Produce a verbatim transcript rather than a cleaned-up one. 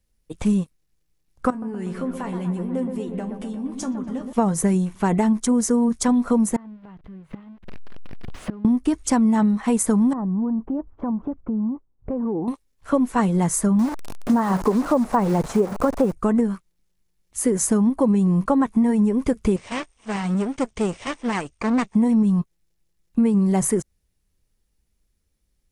thì con người không phải là những đơn vị đóng kín trong một lớp vỏ dày và đang chu du trong không gian và thời gian. Sống kiếp trăm năm hay sống ngàn muôn kiếp trong chiếc kính, cây hũ, không phải là sống, mà cũng không phải là chuyện có thể có được. Sự sống của mình có mặt nơi những thực thể khác và những thực thể khác lại có mặt nơi mình. Mình là sự